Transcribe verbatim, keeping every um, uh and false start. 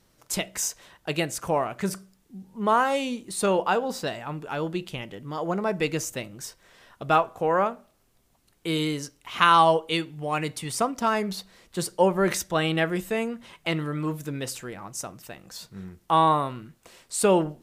ticks against Korra. Because my, so I will say, I'm, I will be candid. My, one of my biggest things about Korra is how it wanted to sometimes just over-explain everything and remove the mystery on some things. Mm. Um, so